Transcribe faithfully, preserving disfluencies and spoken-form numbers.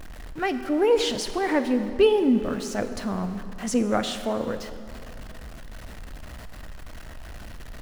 "My gracious, where have you been?" burst out Tom, as he rushed forward.